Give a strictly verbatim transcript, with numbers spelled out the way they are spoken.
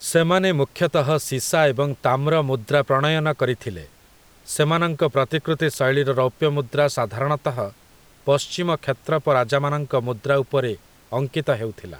ସେମାନେ ମୁଖ୍ୟତଃ ସୀସା ଏବଂ ତାମ୍ର ମୁଦ୍ରା ପ୍ରଣୟନ କରିଥିଲେ, ସେମାନଙ୍କ ପ୍ରତିକୃତି ଶୈଳୀର ରୌପ୍ୟ ମୁଦ୍ରା ସାଧାରଣତଃ ପଶ୍ଚିମ କ୍ଷତ୍ରପ ରାଜାମାନଙ୍କ ମୁଦ୍ରା ଉପରେ ଅଙ୍କିତ ହେଉଥିଲା ।